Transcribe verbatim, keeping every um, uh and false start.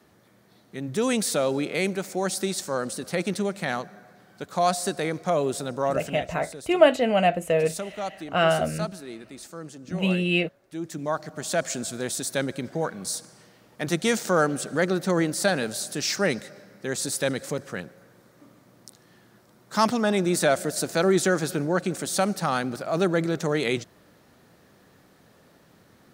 In doing so, we aim to force these firms to take into account the costs that they impose on the broader I financial can't pack system. Too much in one episode. To soak up the implicit um, subsidy that these firms enjoy the... due to market perceptions of their systemic importance, and to give firms regulatory incentives to shrink their systemic footprint. Complementing these efforts, the Federal Reserve has been working for some time with other regulatory agencies